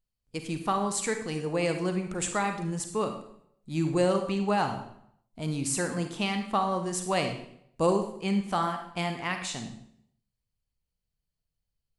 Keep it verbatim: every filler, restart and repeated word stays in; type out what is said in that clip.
If you follow strictly the way of living prescribed in this book, you will be well, and you certainly can follow this way, both in thought and action.